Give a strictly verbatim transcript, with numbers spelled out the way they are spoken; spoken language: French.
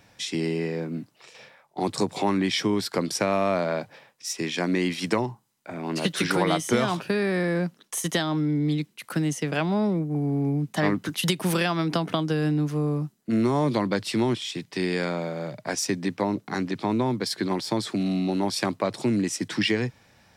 J'ai euh, entreprendre les choses comme ça, euh, c'est jamais évident. Euh, on Est-ce a toujours la peur. Un peu, c'était un milieu que tu connaissais vraiment ou le... tu découvrais en même temps plein de nouveaux... Non, dans le bâtiment, j'étais euh, assez dépend... indépendant parce que dans le sens où mon ancien patron me laissait tout gérer.